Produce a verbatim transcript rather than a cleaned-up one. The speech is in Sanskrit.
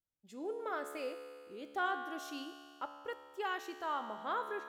जून् मासे एतादृशी अप्रत्याशिता महावृष्टिः